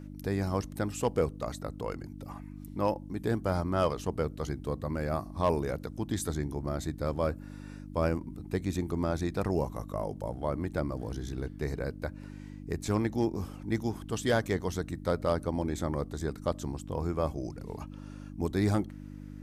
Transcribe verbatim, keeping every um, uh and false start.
teidän olisi pitänyt sopeuttaa sitä toimintaa. No, mitenpähän mä sopeuttaisin tuota meidän hallia, että kutistasinko mä sitä vai, vai tekisinkö mä siitä ruokakaupan vai mitä mä voisin sille tehdä, että että se on niin kuin, niin kuin tuossa jääkiekossakin taitaa aika moni sanoa, että sieltä katsomusta on hyvä huudella. Mutta ihan